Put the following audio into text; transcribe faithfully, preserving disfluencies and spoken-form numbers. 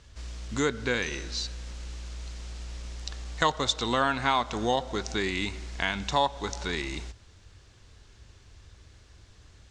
good days. Help us to learn how to walk with Thee and talk with Thee